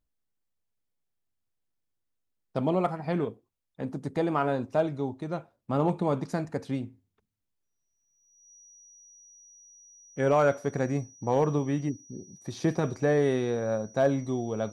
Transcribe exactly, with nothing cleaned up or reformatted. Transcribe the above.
طب ما انا اقول لك حاجه حلوه. انت بتتكلم على التلج وكده، ما انا ممكن اوديك سانت كاترين. ايه رايك في الفكره دي؟ برضه بيجي في الشتاء بتلاقي آه، تلج ولاجونات